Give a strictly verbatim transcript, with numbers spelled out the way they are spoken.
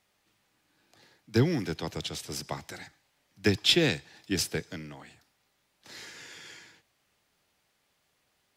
De unde toată această zbatere? De ce este în noi?